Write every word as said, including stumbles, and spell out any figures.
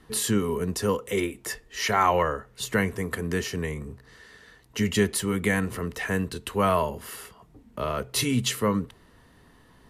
Jiu-jitsu until eight, shower, strength and conditioning. Jiu-jitsu again from ten to twelve. Uh, teach from